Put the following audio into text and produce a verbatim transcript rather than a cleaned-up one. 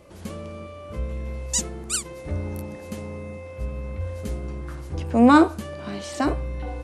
기쁨아, 맛있어?